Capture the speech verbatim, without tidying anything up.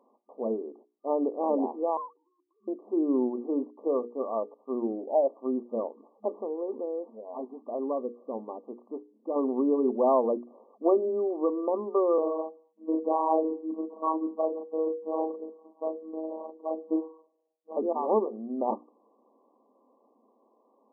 played. And, and yeah. yeah. to his character arc through all three films. Absolutely. Yeah. I just, I love it so much. It's just done really well. Like, when you remember the guy like Norman mess.